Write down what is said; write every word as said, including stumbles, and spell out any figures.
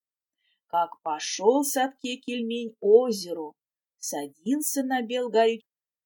Как пошел Садке Кельмень озеру, садился на бел горючий